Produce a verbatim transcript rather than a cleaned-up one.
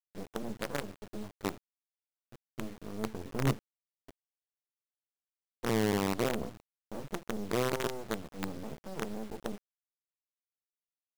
completamente errado, tenemos que realmente disponer. Eh, bueno, antes cuando, bueno, en la marca, bueno,